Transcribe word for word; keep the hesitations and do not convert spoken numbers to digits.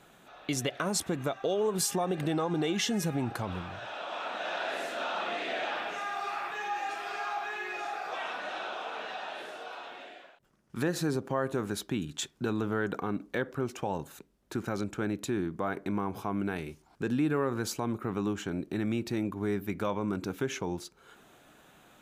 is the aspect that all of Islamic denominations have in common. This is a part of the speech delivered on April twelfth, two thousand twenty-two by Imam Khamenei, the leader of the Islamic Revolution, in a meeting with the government officials